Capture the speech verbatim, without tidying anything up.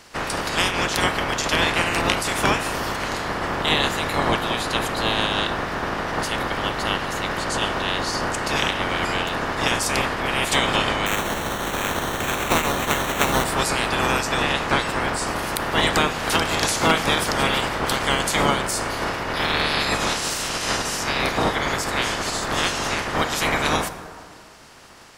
Um, what do you reckon? Would you do it again on a one two five? Yeah, I think I would. You just have to take a bit more time, I think, for some days to get anywhere, really. Yeah, same. We need to do it another way. Wasn't it? Did all those little yeah. back roads. But yeah, well, how would you describe the Evermoney? Like going two roads? Uh, it was uh, organised chaos. Yeah. What do you think of the whole